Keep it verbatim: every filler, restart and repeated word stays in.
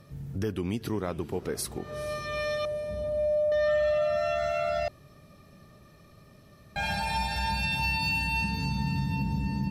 de Dumitru Radu Popescu.